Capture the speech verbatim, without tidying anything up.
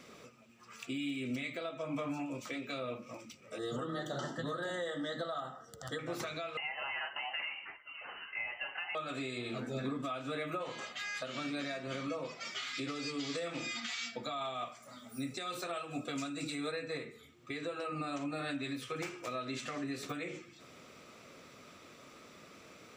ఈ మేకల పంపము పెంక గొర్రె మేకల పెంపు సంఘాలు వాళ్ళది గ్రూప్ ఆధ్వర్యంలో సర్పంచ్ గారి ఆధ్వర్యంలో ఈరోజు ఉదయం ఒక నిత్యావసరాలు ముప్పై మందికి ఎవరైతే పేదలు ఉన్నారని తెలుసుకొని వాళ్ళ లిస్ట్ అవుట్ చేసుకొని